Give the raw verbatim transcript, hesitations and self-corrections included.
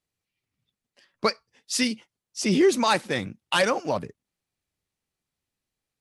But see, see, here's my thing. I don't love it.